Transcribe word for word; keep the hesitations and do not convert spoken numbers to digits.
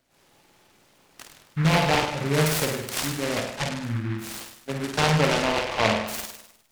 Nova riesce ad uccidere Emily, vendicando la Nova Corps.